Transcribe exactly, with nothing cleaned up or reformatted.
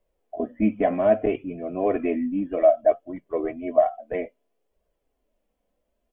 così chiamate in onore dell'isola da cui proveniva re.